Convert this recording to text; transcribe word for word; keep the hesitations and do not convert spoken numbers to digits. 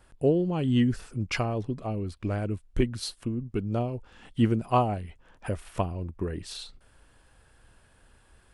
All my youth and childhood I was glad of pig's food, but now even I have found grace.